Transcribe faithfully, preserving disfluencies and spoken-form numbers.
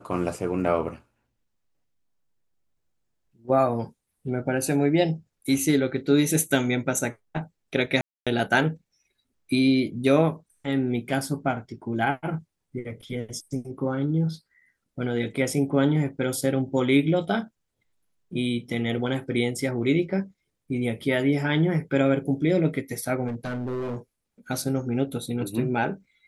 con la segunda obra. Wow, me parece muy bien. Y sí, lo que tú dices también pasa acá. Creo que es de Latam. Y yo, en mi caso particular, de aquí a cinco años, bueno, de aquí a cinco años espero ser un políglota y tener buena experiencia jurídica. Y de aquí a diez años espero haber cumplido lo que te estaba comentando hace unos minutos, si no estoy Ujú. mal.